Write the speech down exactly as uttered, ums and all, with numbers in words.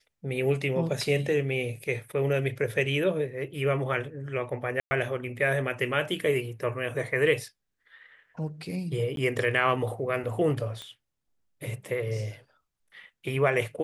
Mi último Ok. paciente, mi- que fue uno de mis preferidos, eh, íbamos al- lo acompañaba a las Olimpiadas de Matemática y torneos de ajedrez. Ok. Y, y entrenábamos jugando juntos. Este, iba a la escu-